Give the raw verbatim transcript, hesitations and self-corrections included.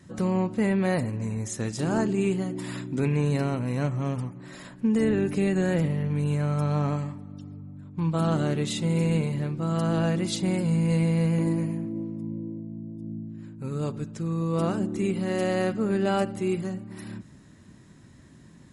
तुम पे मैंने सजा ली है दुनिया यहाँ दिल के दरमियाँ, बारिशें हैं बारिशें, अब तू आती है बुलाती है